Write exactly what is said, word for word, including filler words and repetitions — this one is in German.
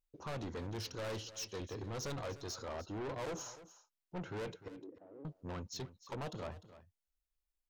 Opa die Wände streicht, stellt er immer sein altes Radio auf und hört neunzig Komma drei.